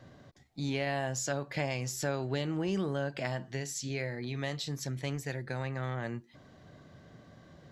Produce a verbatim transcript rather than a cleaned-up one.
Yes, okay. So when we look at this year, you mentioned some things that are going on